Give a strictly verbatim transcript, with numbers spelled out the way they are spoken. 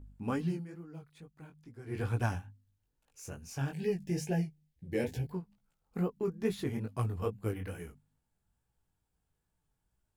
मैले मेरो लक्ष्य प्राप्ति गरिरहँदा संसारले त्यसलाई व्यर्थको र उद्देश्यहीन अनुभव गरिरह्यो।